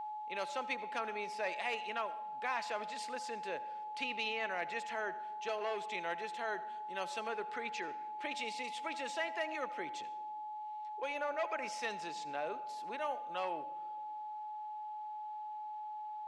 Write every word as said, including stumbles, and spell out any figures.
You know, some people come to me and say, hey, you know, gosh, I was just listening to T B N, or I just heard Joel Osteen, or I just heard, you know, some other preacher preaching. He's preaching the same thing you were preaching. Well, you know, nobody sends us notes. We don't know